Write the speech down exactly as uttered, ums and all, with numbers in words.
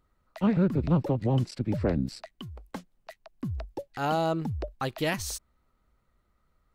I heard that Love God wants to be friends. Um, I guess.